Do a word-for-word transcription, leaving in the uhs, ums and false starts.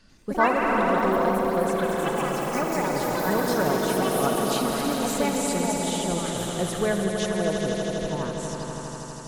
With all the as where her childhood passed.